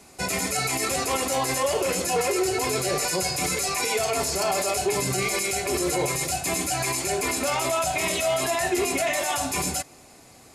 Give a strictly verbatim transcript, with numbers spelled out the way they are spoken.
Y abrazada conmigo, me gustaba que yo le dijera